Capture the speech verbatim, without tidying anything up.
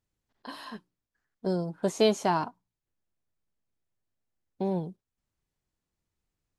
うん、不審者。うん。